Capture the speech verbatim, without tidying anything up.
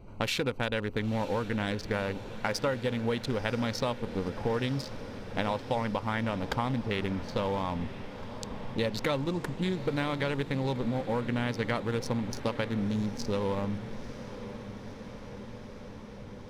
I should have had everything more organized, guy. I started getting way too ahead of myself with the recordings, and I was falling behind on the commentating, so, um, yeah, just got a little confused, but now I got everything a little bit more organized. I got rid of some of the stuff I didn't need, so, um,